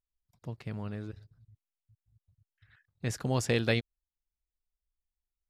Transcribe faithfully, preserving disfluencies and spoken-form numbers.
Pokémon es, es como Zelda y